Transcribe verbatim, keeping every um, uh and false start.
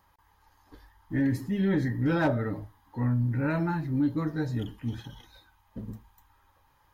El estilo es glabro, con ramas muy cortas y obtusas.